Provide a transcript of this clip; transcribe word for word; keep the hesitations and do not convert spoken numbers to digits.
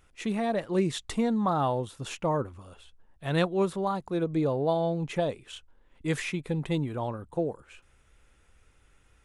She had at least ten miles the start of us, and it was likely to be a long chase if she continued on her course.